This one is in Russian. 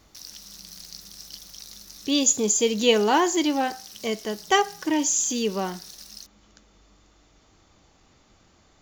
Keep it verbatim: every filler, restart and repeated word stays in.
Песня Сергея Лазарева «Это так красиво».